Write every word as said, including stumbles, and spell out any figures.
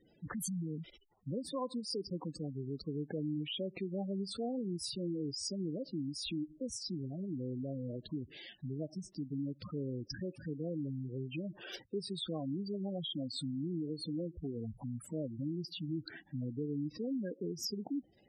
Écoutez, bonsoir à tous, c'est très content de vous retrouver comme chaque vendredi soir, l'émission Samuel, une émission estivale, là tous les artistes de notre très très belle région. Et ce soir, nous avons la chance, nous nous recevons pour la première fois dans le studio de l'émission, et c'est le coup